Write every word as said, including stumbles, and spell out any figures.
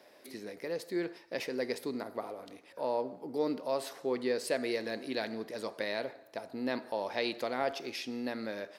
Tízen keresztül esetleg ezt tudnák vállalni. A gond az, hogy személy ellen irányult ez a per, tehát nem a helyi tanács és nem